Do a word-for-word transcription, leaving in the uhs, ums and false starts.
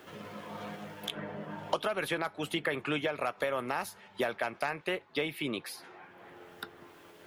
Otra versión acústica incluye al rapero Nas y al cantante Jay Phoenix.